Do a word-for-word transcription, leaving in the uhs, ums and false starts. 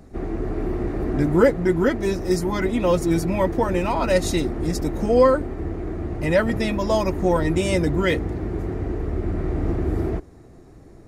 The grip, the grip is, is what, you know, it's, it's more important than all that shit. It's the core and everything below the core, and then the grip.